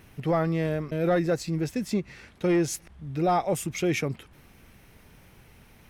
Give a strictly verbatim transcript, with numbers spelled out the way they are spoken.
Aktualnie realizacji inwestycji to jest dla osób sześćdziesiąt